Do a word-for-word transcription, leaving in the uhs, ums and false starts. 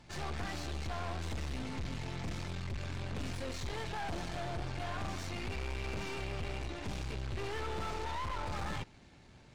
就开始找寻你最适合的表情。